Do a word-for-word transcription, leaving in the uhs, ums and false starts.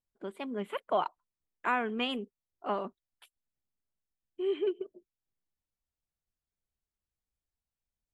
Tớ xem người sắt của Iron Man. Ờ.